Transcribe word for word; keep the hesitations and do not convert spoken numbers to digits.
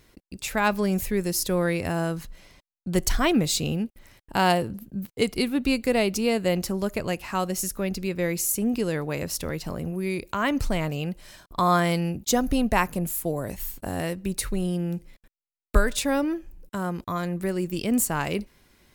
traveling through the story of the time machine, uh, it, it would be a good idea then to look at like how this is going to be a very singular way of storytelling. We I'm planning on jumping back and forth uh, between Bertram um, on really the inside